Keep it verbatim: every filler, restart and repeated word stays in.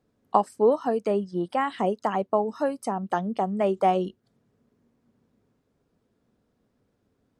岳父佢哋而家喺大埔墟站等緊你哋